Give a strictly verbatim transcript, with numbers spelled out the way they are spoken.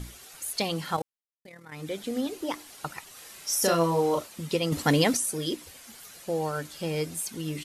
Staying healthy, clear-minded, you mean? Yeah. Okay. So getting plenty of sleep. For kids, we usually